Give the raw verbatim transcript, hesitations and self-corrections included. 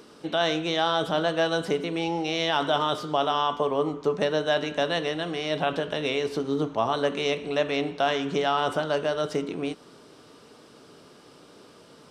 තයිගයා සලකර සිටිමින් ඒ අදහස් බලාපොරොන්තු පෙරදරි කරගෙන මේ රටට ගේ සුදුසු පාලකයෙක් ලැබෙන්නයි කියා සලකර සිටිමින්